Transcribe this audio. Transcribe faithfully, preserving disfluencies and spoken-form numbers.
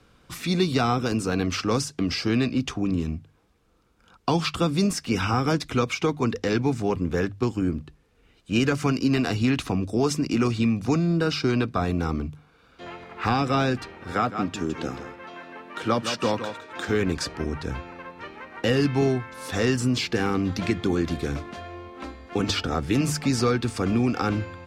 viele Jahre in seinem Schloss im schönen Itunien. Auch Strawinski, Harald, Klopstock und Elbow wurden weltberühmt. Jeder von ihnen erhielt vom großen Elohim wunderschöne Beinamen. Harald, Rattentöter, Klopstock, Königsbote, Elbow, Felsenstern, die Geduldige. Und Strawinski sollte von nun an